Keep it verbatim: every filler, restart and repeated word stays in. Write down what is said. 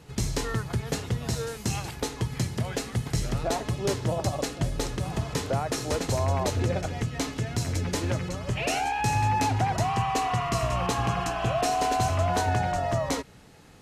Backflip Bob. Backflip Bob. Yeah.